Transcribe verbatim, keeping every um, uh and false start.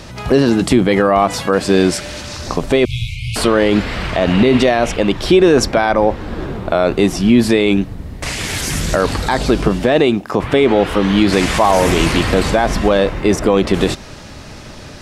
This is the two Vigoroths versus Clefable, Ring, and Ninjask, and the key to this battle uh, is using, or actually preventing Clefable from using Follow Me, because that's what is going to destroy